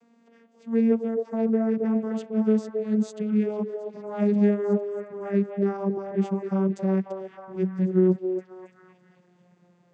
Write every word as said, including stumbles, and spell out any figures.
Three of their primary members were listening in studio right here, right now. Might as well contact with the group.